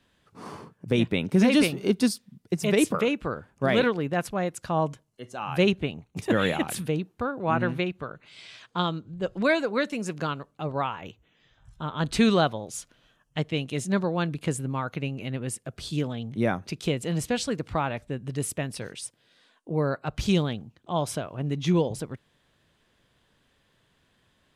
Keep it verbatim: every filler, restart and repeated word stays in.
vaping because it just it just it's, it's vapor. vapor. Right. Literally, that's why it's called it's odd. vaping. It's very odd. It's vapor, water mm-hmm. vapor. Um, the, where the, where things have gone awry uh, on two levels, I think, is number one because of the marketing and it was appealing yeah. to kids, and especially the product, the, the dispensers were appealing also, and the jewels that were